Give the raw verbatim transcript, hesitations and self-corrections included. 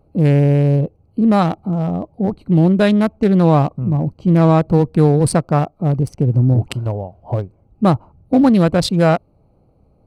えー、今大きく問題になっているのは、うんまあ、沖縄、東京、大阪ですけれども、沖縄、はい。まあ、主に私が